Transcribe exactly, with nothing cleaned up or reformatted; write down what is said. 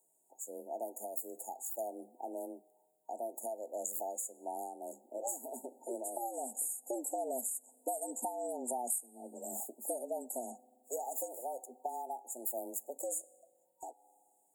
So I don't care if you catch them, and then I don't care that there's Vice in Miami. It's, you know. Tell us, can tell us. Let them carry on Vicing over there. I don't care. Yeah, I think like bad action films, because